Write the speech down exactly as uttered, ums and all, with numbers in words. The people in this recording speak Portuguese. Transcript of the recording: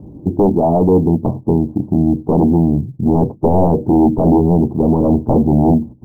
de pegada, bem paciente, que história de um, de um experto italiano que vai morar nos Estados Unidos.